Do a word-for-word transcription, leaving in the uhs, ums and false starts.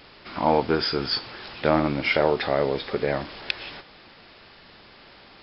all of this is done and the shower tile is put down.